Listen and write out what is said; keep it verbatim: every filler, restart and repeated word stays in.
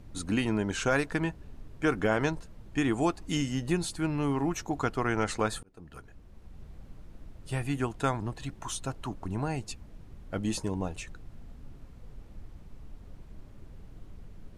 с глиняными шариками, пергамент, перевод и единственную ручку, которая нашлась в этом доме. «Я видел там внутри пустоту, понимаете?» — объяснил мальчик.